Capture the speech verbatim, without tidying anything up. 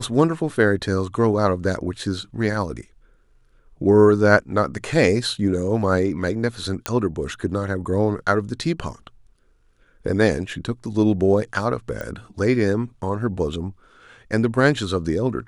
wonderful fairy tales grow out of that which is reality. Were that not the case, you know, my magnificent elderbush could not have grown out of the teapot. And then she took the little boy out of bed, laid him on her bosom, and the branches of the elder